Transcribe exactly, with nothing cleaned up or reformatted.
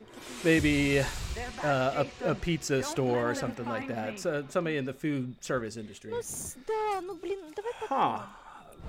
maybe uh, a, a pizza store or something like that. So somebody in the food service industry. Huh.